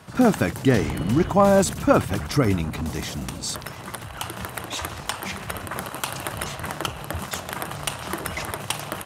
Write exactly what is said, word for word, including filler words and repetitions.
Perfect game requires perfect training conditions.